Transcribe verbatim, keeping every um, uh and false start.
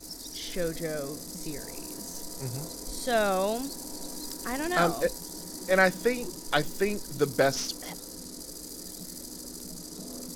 shoujo series. Mm-hmm. So, I don't know. Um, and I think I think the best